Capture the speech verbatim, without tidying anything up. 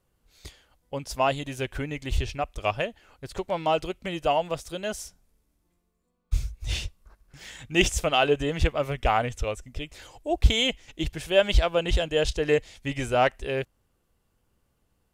Und zwar hier dieser königliche Schnappdrache. Jetzt gucken wir mal, drückt mir die Daumen, was drin ist. Nichts von alledem, ich habe einfach gar nichts rausgekriegt. Okay, ich beschwere mich aber nicht an der Stelle. Wie gesagt, äh,